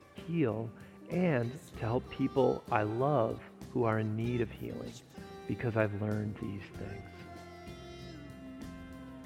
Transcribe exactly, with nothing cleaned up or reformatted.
heal, and to help people I love who are in need of healing, because I've learned these things.